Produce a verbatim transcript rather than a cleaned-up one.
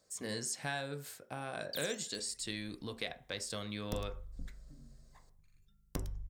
listeners have uh, urged us to look at based on your